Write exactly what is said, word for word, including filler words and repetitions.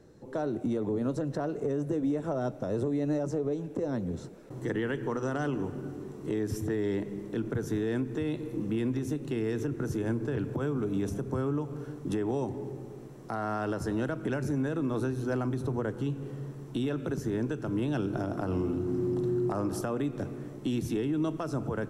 local y el gobierno central es de vieja data, eso viene de hace veinte años. Quería recordar algo, este, el presidente bien dice que es el presidente del pueblo y este pueblo llevó a la señora Pilar Cisneros, no sé si ustedes la han visto por aquí, y al presidente también al, al, a donde está ahorita, y si ellos no pasan por aquí